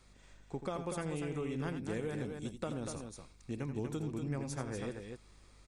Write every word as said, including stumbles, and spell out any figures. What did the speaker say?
국가안보상의 이유로 인한 예외는 있다면서 이는 모든 문명사회에